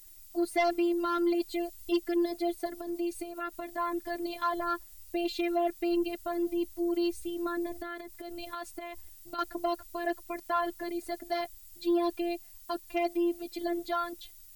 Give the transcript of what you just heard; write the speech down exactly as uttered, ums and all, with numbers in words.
कुसै भी मामले च इक नज़र सरबंधी सेवा प्रदान करने आह्ला पेशेवर पेंगेपन दी पूरी सीमा निर्धारित करने आस्तै बक्ख बक्ख परख पड़ताल करी सकदा ऐ, जि'यां कि अक्खै दी विचलन जांच।